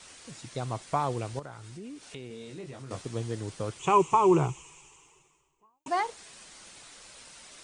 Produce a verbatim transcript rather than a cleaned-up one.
si chiama Paola Morandi e le diamo il nostro benvenuto. Ciao Paola!